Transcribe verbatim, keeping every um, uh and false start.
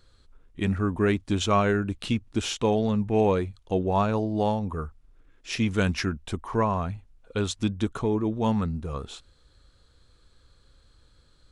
In her great desire to keep the stolen boy a while longer, she ventured to cry, as the Dakota woman does.